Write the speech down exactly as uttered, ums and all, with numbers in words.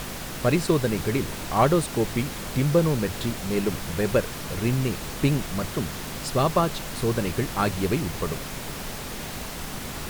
பரிசோதனைகளில் otoscopy, tympanometry, மேலும் weber, Rinne, ping மற்றும் ஸ்வாபாச் சோதனைகள் ஆகியவை உட்படும்.